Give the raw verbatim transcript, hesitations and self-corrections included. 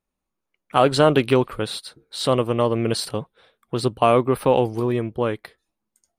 Alexander Gilchrist, son of another minister, was the biographer of William Blake.